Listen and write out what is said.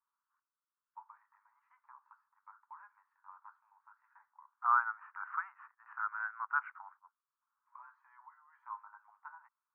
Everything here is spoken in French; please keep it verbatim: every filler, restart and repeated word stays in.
Bon bah elle était magnifique, hein, ça c'était pas le problème, mais c'est dans la façon dont ça s'est fait quoi. Ah ouais non mais c'est de la folie, c'est un malade mental je pense. Bah c'est oui oui c'est un malade mental.